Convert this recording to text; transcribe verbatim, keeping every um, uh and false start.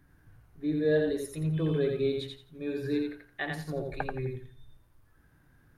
We were listening to reggae music and smoking weed.